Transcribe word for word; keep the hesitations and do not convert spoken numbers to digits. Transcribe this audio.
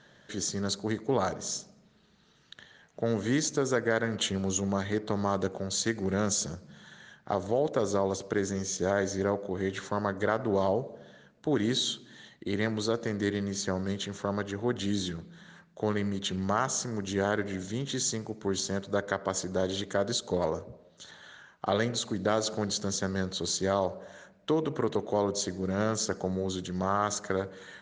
oficinas curriculares. Com vistas a garantirmos uma retomada com segurança, a volta às aulas presenciais irá ocorrer de forma gradual, por isso, iremos atender inicialmente em forma de rodízio, com limite máximo diário de vinte e cinco por cento da capacidade de cada escola. Além dos cuidados com o distanciamento social, todo o protocolo de segurança, como o uso de máscara,